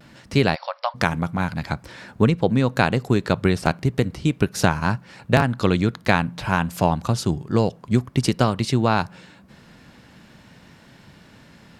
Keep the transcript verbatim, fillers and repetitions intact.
ที่หลายคนต้องการมากๆนะครับวันนี้ผมมีโอกาสได้คุยกับบริษัทที่เป็นที่ปรึกษาด้านกลยุทธ์การ transform เข้าสู่โลกยุคดิจิทัลที่ชื่อว่า